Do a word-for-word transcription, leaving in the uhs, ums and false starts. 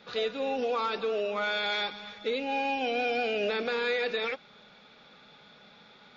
اتخذوه عدوا إنما يدعو